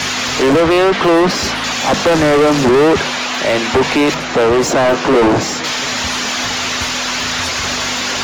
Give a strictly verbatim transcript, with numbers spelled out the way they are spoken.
Rivervale Close, Upper Neram Road and Bukit Teresa Close.